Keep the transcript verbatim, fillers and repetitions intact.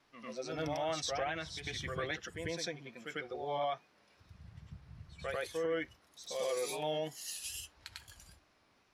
There's a nine strainer, especially for electric fencing. You can thread the wire straight through, slide it along.